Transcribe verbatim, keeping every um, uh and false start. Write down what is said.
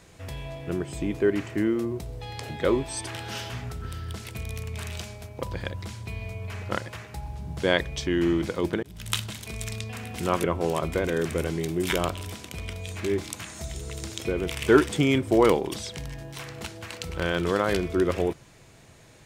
Number C thirty-two, Ghost. What the heck? Alright, back to the opening. Not been a whole lot better, but I mean, we've got six, seven, thirteen foils. And we're not even through the whole